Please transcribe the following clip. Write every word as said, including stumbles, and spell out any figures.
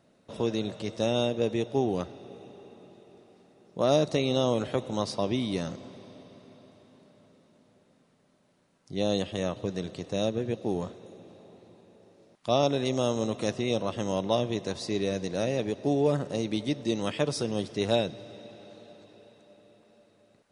خذ الكتاب بقوة وآتيناه الحكم صبيا. يا يحيى خذ الكتاب بقوة. قال الإمام ابن كثير رحمه الله في تفسير هذه الآية: بقوة أي بجد وحرص واجتهاد.